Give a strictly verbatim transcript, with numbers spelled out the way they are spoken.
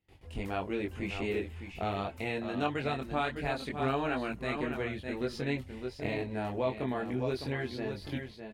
came out. Really appreciate it. Uh, and the numbers on the podcast are growing. I want to thank everybody who's been listening, and uh, welcome our new listeners and keep